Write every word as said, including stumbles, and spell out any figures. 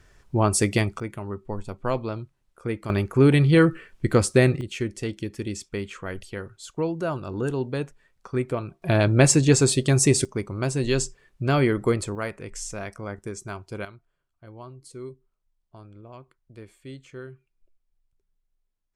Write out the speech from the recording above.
Once again, click on report a problem, click on include in here, because then it should take you to this page right here. Scroll down a little bit, click on uh, messages, as you can see. So click on messages. Now you're going to write exactly like this now to them. I want to unlock the feature